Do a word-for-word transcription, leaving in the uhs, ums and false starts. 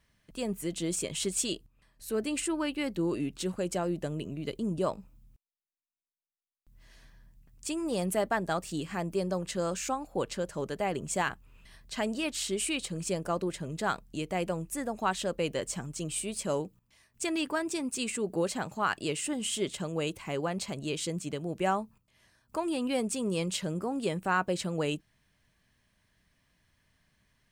电子纸显示器，锁定数位阅读与智慧教育等领域的应用。今年在半导体和电动车双火车头的带领下，产业持续呈现高度成长，也带动自动化设备的强劲需求。建立关键技术国产化也顺势成为台湾产业升级的目标。工研院近年成功研发被称为